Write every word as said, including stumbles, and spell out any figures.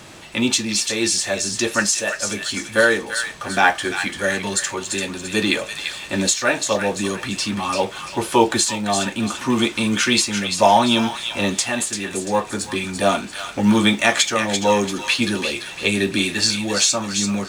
And each of these phases has a different set of acute variables. We'll come back to acute variables towards the end of the video. In the strength level of the O P T model, we're focusing on improving, increasing the volume and intensity of the work that's being done. We're moving external load repeatedly, A to B. This is where some of you more